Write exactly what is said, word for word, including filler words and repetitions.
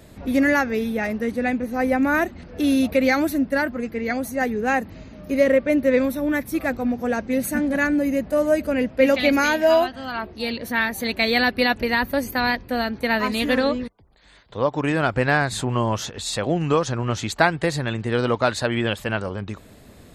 y yo no la veía, entonces yo la empecé a llamar y queríamos entrar porque queríamos ir a ayudar. Y de repente vemos a una chica como con la piel sangrando y de todo y con el pelo se quemado. Se toda la piel, o sea, se le caía la piel a pedazos, estaba toda entera de negro. Todo ha ocurrido en apenas unos segundos, en unos instantes. En el interior del local se ha vivido escenas de auténtico